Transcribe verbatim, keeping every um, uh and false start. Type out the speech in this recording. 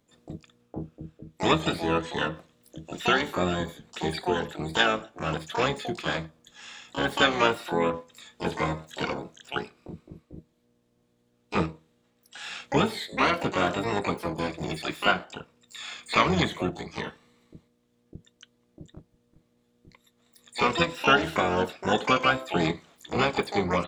one for zero here. And thirty-five k squared comes down, minus twenty-two k. And seven minus four is, well, good old three. Hmm. Well, this right off the bat doesn't look like something I can easily factor. So I'm going to use grouping here. So I'll take thirty-five multiplied by three, and that gets me one